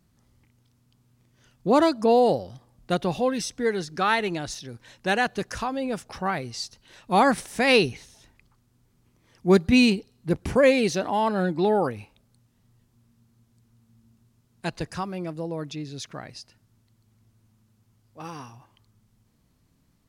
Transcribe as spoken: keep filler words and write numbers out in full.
What a goal that the Holy Spirit is guiding us to, that at the coming of Christ, our faith would be the praise and honor and glory at the coming of the Lord Jesus Christ. Wow.